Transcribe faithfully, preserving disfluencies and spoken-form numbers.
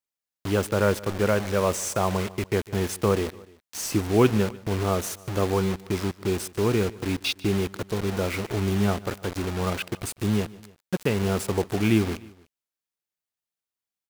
Я стараюсь подбирать для вас самые эффектные истории. Сегодня у нас довольно-таки жуткая история, при чтении которой даже у меня проходили мурашки по спине, хотя я не особо пугливый.